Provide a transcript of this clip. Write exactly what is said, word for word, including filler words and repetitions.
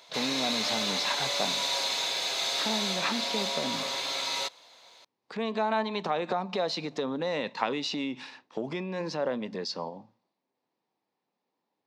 동행하는 삶을 살았다는 거예요. 하나님과 함께 했다는 거예요. 그러니까 하나님이 다윗과 함께 하시기 때문에 다윗이 복 있는 사람이 돼서